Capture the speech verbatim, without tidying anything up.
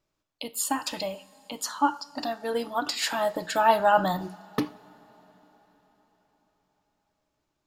It's Saturday, it's hot, and I really want to try the dry ramen.